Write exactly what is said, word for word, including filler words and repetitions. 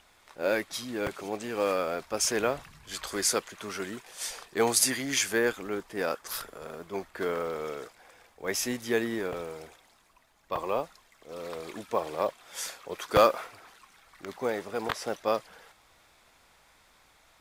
euh, qui, euh, comment dire, euh, passait là. J'ai trouvé ça plutôt joli. Et on se dirige vers le théâtre. Euh, donc, euh, on va essayer d'y aller euh, par là euh, ou par là. En tout cas, le coin est vraiment sympa.